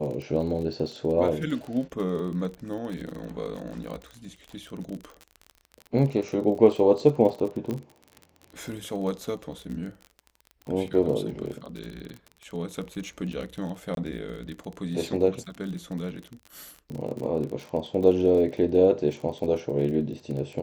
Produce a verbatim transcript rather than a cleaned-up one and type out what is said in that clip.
Alors, je vais leur demander ça ce soir. Bah, et- fais le groupe euh, maintenant et euh, on va, on ira tous discuter sur le groupe. Ok, je fais le groupe quoi sur WhatsApp ou Insta plutôt? Fais-le sur WhatsApp, hein, c'est mieux. Parce Ok, que comme bah, ça, on peut je- faire des. Sur WhatsApp, tu sais, tu peux directement faire des, euh, des des propositions, comment sondages. ça s'appelle, des sondages et tout. Ouais, bah, vas-y, bah, je ferai un sondage avec les dates et je ferai un sondage sur les lieux de destination.